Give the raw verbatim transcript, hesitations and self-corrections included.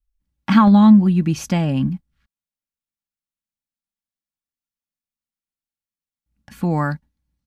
How long will you be staying? four.